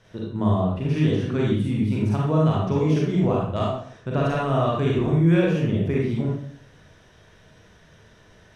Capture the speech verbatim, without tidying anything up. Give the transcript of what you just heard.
那么平时也是可以去进行参观的，周一是闭馆的，那大家呢可以不用预约，是免费提供。